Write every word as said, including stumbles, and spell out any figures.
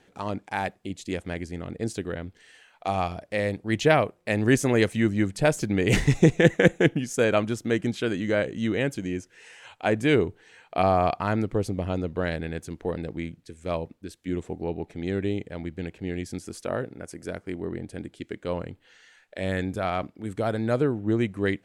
on at H D F Magazine on Instagram. Uh, and reach out. And recently, a few of you have tested me. You said, I'm just making sure that you got you answer these. I do. Uh, I'm the person behind the brand, and it's important that we develop this beautiful global community. And we've been a community since the start, and that's exactly where we intend to keep it going. And uh, we've got another really great